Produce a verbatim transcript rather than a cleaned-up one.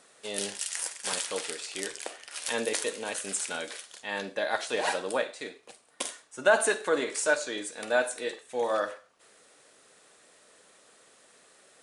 in my filters here, and they fit nice and snug, and they're actually out of the way too. So that's it for the accessories, and that's it for